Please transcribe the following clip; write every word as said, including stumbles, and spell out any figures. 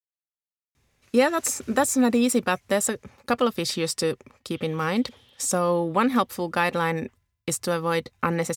Yeah, that's that's not easy, but there's a couple of issues to keep in mind. So one helpful guideline is to avoid unnecessary